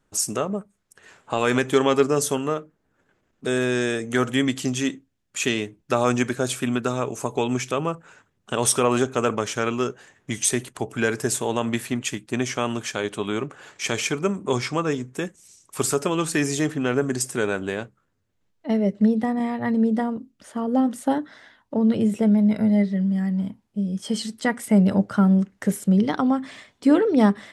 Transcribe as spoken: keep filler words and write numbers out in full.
aslında ama How I Met Your Mother'dan sonra e, gördüğüm ikinci şeyi. Daha önce birkaç filmi daha ufak olmuştu ama hani Oscar alacak kadar başarılı, yüksek popülaritesi olan bir film çektiğine şu anlık şahit oluyorum. Şaşırdım, hoşuma da gitti. Fırsatım olursa izleyeceğim filmlerden birisidir herhalde ya. Evet, miden eğer hani midem sağlamsa onu izlemeni öneririm yani. Ee, şaşırtacak seni o kan kısmıyla ama diyorum ya,